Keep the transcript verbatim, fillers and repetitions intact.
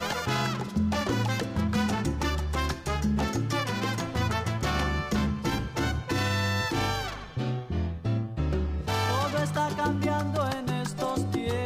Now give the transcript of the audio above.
Todo está cambiando en estos tiempos.